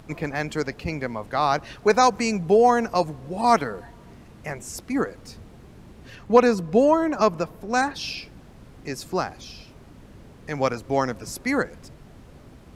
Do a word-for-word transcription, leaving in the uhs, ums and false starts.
can enter the kingdom of God without being born of water and spirit. What is born of the flesh is flesh, and what is born of the Spirit